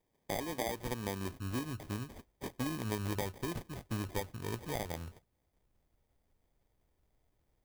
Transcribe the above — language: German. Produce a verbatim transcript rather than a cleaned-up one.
Alle weiteren männlichen Jugendteams spielen in den jeweils höchsten Spielklassen ihres Jahrgangs.